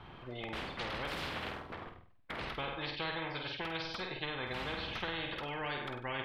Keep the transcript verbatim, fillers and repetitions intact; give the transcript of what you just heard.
the units for it. But these dragons are just going to sit here, they're going to be able to trade alright with right